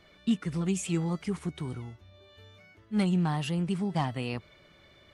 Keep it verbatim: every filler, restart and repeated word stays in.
E que delicioso que o futuro! Na imagem divulgada é